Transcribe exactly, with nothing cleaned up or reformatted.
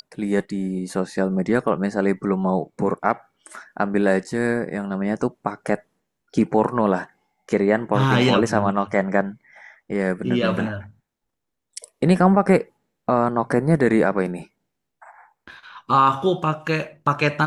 lihat di sosial media kalau misalnya belum mau pour up, ambil aja yang namanya tuh paket Kiporno lah. Kirian Ah iya Polting sama benar. Noken kan. Iya Iya bener-bener. benar. Ini kamu pakai eh, Nokennya dari apa ini? Aku pakai paketan